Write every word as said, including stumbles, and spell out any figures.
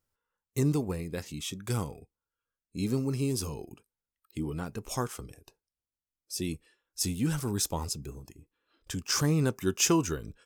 in the way that he should go. Even when he is old, he will not depart from it. See, see, you have a responsibility to train up your children